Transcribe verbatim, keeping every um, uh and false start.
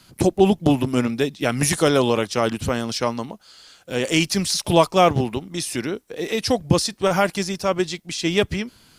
topluluk buldum önümde. Yani müzikal olarak Cahil, lütfen yanlış anlama. Eğitimsiz kulaklar buldum bir sürü. E, çok basit ve herkese hitap edecek bir şey yapayım.